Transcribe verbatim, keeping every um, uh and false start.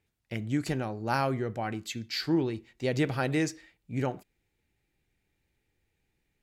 and you can allow your body to truly, the idea behind it is you don't